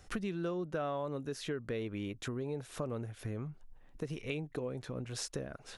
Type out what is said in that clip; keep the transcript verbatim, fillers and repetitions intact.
pretty low down on this here baby to ring in fun on him that he ain't going to understand.